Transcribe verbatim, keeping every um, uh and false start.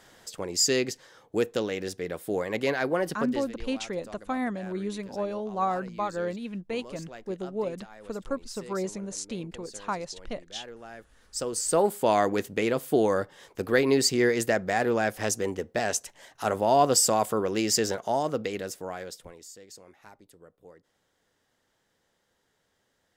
twenty SIGs with the latest beta four. And again, I wanted to put On this board the Patriot, the firemen were using oil, lard, butter, and even bacon with the wood for the purpose of raising the steam to its highest pitch. So, so far with beta four, the great news here is that battery life has been the best out of all the software releases and all the betas for i O S twenty-six, so I'm happy to report.